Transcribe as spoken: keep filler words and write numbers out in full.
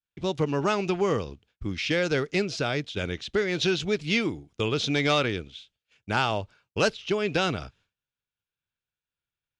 People from around the world who share their insights and experiences with you, the listening audience. Now, let's join Donna.